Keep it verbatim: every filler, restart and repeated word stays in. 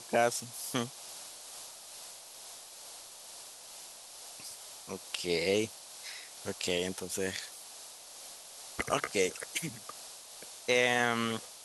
Casi. Ok, ok, entonces, ok. Em,